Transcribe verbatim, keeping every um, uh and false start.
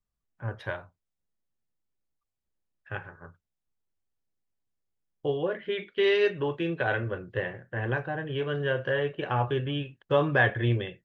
अच्छा। हाँ हाँ हाँ। ओवरहीट के दो तीन कारण बनते हैं। पहला कारण ये बन जाता है कि आप यदि कम बैटरी में